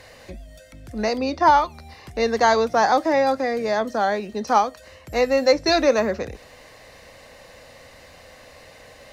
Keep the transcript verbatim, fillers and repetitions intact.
let me talk. And the guy was like, okay, okay, yeah, I'm sorry, you can talk. And then they still didn't let her finish.